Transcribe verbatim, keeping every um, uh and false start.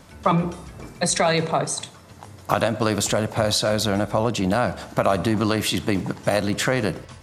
From Australia Post. I don't believe Australia Post owes her an apology, no. But I do believe she's been badly treated.